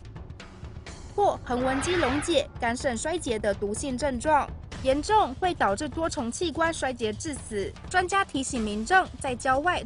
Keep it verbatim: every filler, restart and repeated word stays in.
或横纹肌溶解、肝肾衰竭的毒性症状，严重会导致多重器官衰竭致死。专家提醒民众，在郊外